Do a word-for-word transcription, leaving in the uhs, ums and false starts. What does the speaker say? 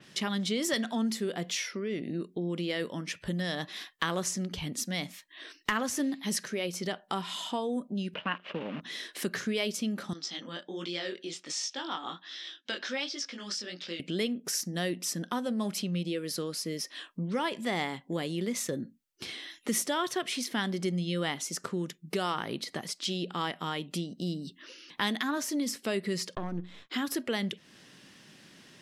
challenges and onto a true audio entrepreneur, Alison Kent-Smith. Alison has created a, a whole new platform for creating content where audio is the star, but creators can also include links, notes, and other multimedia resources right there where you listen. The startup she's founded in the U S is called Guide, that's G I I D E, and Alison is focused on how to blend